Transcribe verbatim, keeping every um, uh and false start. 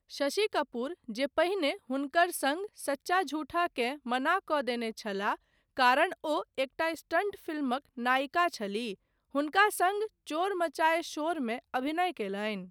शशि कपूर, जे पहिने हुनकर सङ्ग सच्चा झूठा केँ मना कऽ देने छलाह कारण ओ एकटा स्टन्ट फिल्मक नायिका छलीह, हुनका सङ्ग चोर मचाये शोरमे अभिनय कयलनि।